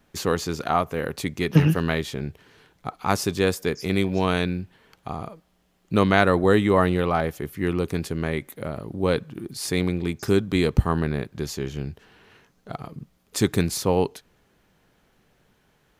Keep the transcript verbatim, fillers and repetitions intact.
resources out there to get mm-hmm. information. I suggest that anyone, uh, no matter where you are in your life, if you're looking to make uh, what seemingly could be a permanent decision, um, to consult